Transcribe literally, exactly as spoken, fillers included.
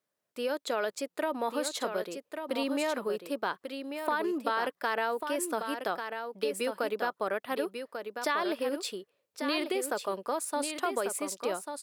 ତୀୟ ଚଳଚ୍ଚିତ୍ର ମହୋତ୍ସବରେ ପ୍ରିମିୟର ହୋଇଥିବା ଫନ୍ ବାର୍ କାରାଓକେ ସହିତ ଡେବ୍ୟୁ କରିବା ପରଠାରୁ ଚାଲ୍ ହେଉଛି ନିର୍ଦ୍ଦେଶକଙ୍କ ଷଷ୍ଠ ବୈଶିଷ୍ଟ୍ୟ।